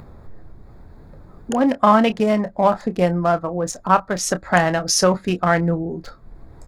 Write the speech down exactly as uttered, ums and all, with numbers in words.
One on-again, off-again lover was opera soprano Sophie Arnould.